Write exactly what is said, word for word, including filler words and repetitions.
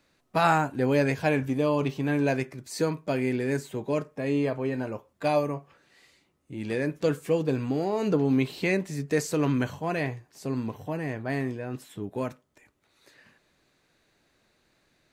Pa, le voy a dejar el video original en la descripción para que le den su corte ahí, apoyen a los cabros y le den todo el flow del mundo, pues mi gente. Si ustedes son los mejores, son los mejores, vayan y le dan su corte.